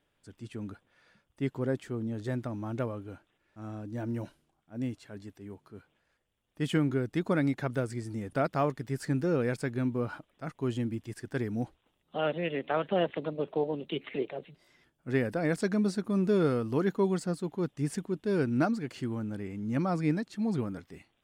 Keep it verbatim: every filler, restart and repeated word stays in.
저 뒤중가 뒤고라초냐 젠당 만다와가 아 냠뇽 아니 차지대 요크 뒤중가 뒤고랑이 갑다즈기즈니 다 타워크 뒤스킨데 야사금버 다코진비 뒤스크터레모 아 레레 타워타 야사금버 고고노 뒤스크레다지 레다 야사금버 세군데 로리코고 사소코 뒤스쿠테 남즈가 키고너레 냐마즈기나 치모즈고너데